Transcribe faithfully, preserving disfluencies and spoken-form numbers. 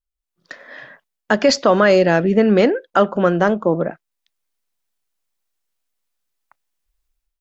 Aquest home era, evidentment, el comandant Cobra.